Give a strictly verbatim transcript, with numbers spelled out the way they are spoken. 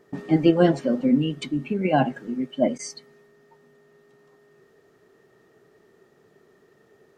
and the oil filter need to be periodically replaced.